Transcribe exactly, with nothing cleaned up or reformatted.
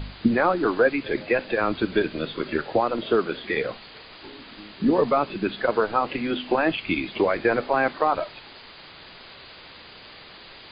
Now you're ready to get down to business with your quantum service scale. You're about to discover how to use flash keys to identify a product,